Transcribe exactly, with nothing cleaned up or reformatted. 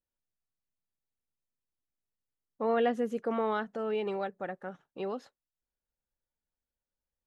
Hola Ceci, ¿cómo vas? ¿Todo bien igual por acá? ¿Y vos?